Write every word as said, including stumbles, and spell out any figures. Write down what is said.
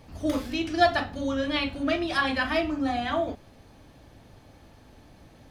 ขูดรีดเลือดจากกูหรือไงกูไม่มีอะไรจะให้มึงแล้ว